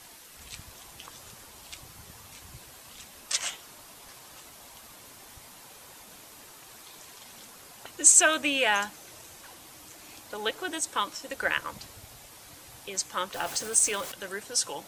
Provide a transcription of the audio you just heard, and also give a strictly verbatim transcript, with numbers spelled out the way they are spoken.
So the uh, the liquid that's pumped through the ground is pumped up to the ceiling, the roof of the school,